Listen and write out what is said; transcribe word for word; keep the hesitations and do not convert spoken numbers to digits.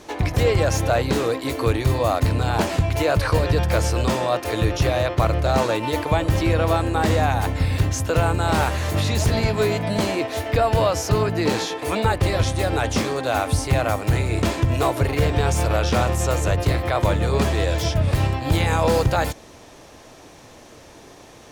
Где я стою и курю у окна, где отходит ко сну, отключая порталы, неквантированная страна. В счастливые дни кого судишь? В надежде на чудо все равны, но время сражаться за тех, кого любишь, не утать.